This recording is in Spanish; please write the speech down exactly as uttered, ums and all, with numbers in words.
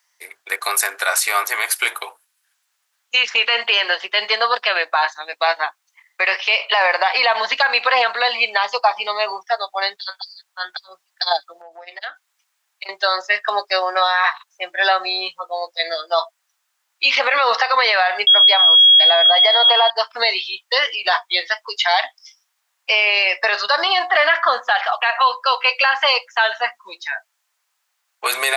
de concentración, ¿sí me explico? Sí, sí te entiendo, sí te entiendo porque me pasa, me pasa. Pero es que la verdad, y la música a mí, por ejemplo, el gimnasio casi no me gusta, no ponen tanta, tanta música como buena. Entonces como que uno, ah, siempre lo mismo, como que no, no. Y siempre me gusta como llevar mi propia música. La verdad ya noté las dos que me dijiste y las pienso escuchar. Eh, pero tú también entrenas con salsa. ¿O, o, o qué clase de salsa escuchas? Pues mira,